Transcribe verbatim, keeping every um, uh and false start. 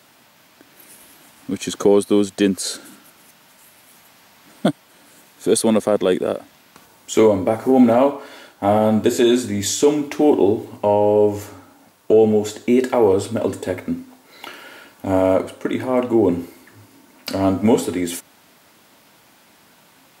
which has caused those dints. First one I've had like that. So I'm back home now, and this is the sum total of almost eight hours metal detecting. Uh, it was pretty hard going, and most of these